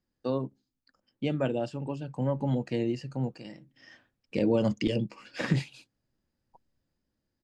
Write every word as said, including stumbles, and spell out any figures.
todo. Y en verdad son cosas que uno como que dice como que, qué buenos tiempos.